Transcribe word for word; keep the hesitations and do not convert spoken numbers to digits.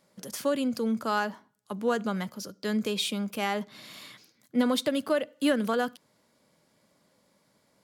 forintunkkal, a boltban meghozott döntésünkkel. Na most, amikor jön valaki,